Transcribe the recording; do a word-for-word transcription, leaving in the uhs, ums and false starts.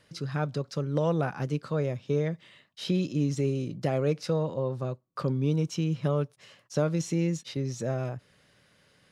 to have Doctor Lola Adekoya here. She is a director of uh, community health services. She's uh,